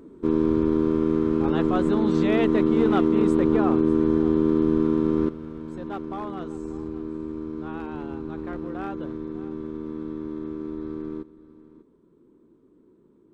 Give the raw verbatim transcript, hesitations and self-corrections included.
Pra nós fazer uns jet aqui na pista aqui, ó. Você dá pau nas, na, na carburada.